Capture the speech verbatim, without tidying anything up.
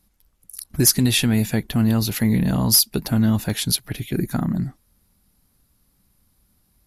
This condition may affect toenails or fingernails, but toenail affections are particularly common.